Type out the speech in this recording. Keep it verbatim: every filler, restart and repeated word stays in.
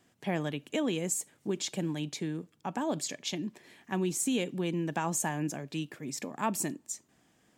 paralytic ileus, which can lead to a bowel obstruction. And we see it when the bowel sounds are decreased or absent.